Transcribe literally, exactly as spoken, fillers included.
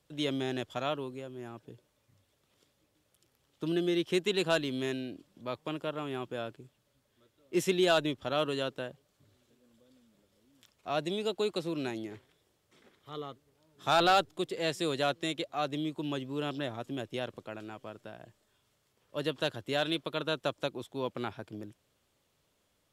दिया मैंने, फरार हो गया मैं यहाँ पे। तुमने मेरी खेती लिखा ली, मैं बागपन कर रहा हूँ यहाँ पे आके, इसलिए आदमी फरार हो जाता है। आदमी का कोई कसूर नहीं है, हालात हालात कुछ ऐसे हो जाते हैं कि आदमी को मजबूरन अपने हाथ में हथियार पकड़ना पड़ता है, और जब तक हथियार नहीं पकड़ता तब तक उसको अपना हक मिल